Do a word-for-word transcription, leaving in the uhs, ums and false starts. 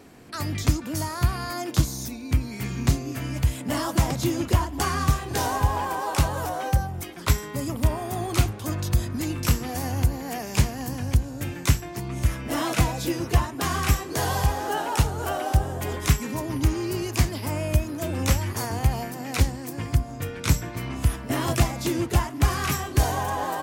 I'm too blind to see. Now that you got my love, now you wanna put me down. Now that you got my love, you won't even hang around. Now that you got my